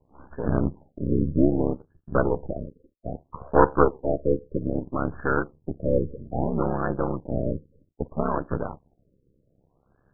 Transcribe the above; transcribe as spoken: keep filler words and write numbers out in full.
and we do look little like a corporate effort to make my shirt because I know I don't have the talent for that.